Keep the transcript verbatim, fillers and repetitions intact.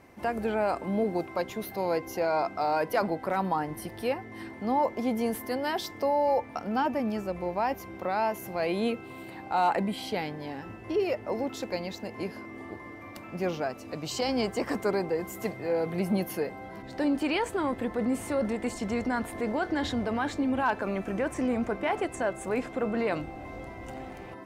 Также могут почувствовать э, тягу к романтике, но единственное, что надо не забывать про свои э, обещания. И лучше, конечно, их держать. Обещания те, которые дают э, близнецы. Что интересного преподнесет две тысячи девятнадцатый год нашим домашним ракам? Не придется ли им попятиться от своих проблем?